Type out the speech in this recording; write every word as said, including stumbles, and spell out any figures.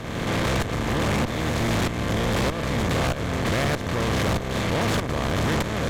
Brought to you by Bass Pro Shops. Also by Rick